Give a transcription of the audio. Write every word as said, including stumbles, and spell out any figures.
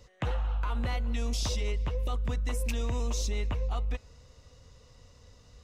I'm that new shit, fuck with this new shit. Up in